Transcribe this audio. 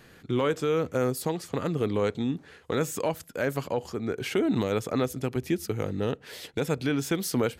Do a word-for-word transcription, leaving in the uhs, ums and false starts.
Leute äh, Songs von anderen Leuten und das ist oft einfach auch schön mal, das anders interpretiert zu hören. Ne? Das hat Little Sims zum Beispiel